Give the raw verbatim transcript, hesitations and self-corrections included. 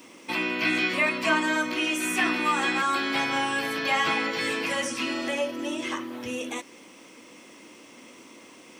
You're gonna be someone I'll never forget, 'cause you make me happy.